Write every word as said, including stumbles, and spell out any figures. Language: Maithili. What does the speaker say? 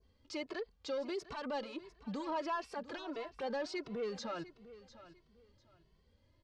चित्र चौबीस फरवरी दू हजार सत्रह में प्रदर्शित भेल छल।